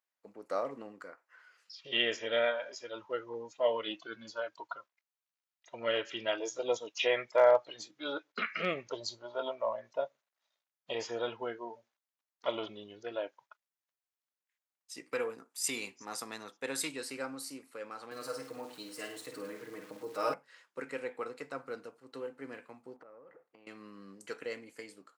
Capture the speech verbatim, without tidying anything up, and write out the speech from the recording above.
Computador nunca. Sí, ese era, ese era el juego favorito en esa época, como de finales de los ochenta, principios, principios de los noventa. Ese era el juego para los niños de la época. Sí, pero bueno, sí, más o menos. Pero sí, yo sigamos, sí, fue más o menos hace como quince años que tuve mi primer computador, porque recuerdo que tan pronto pu- tuve el primer computador, em, yo creé mi Facebook.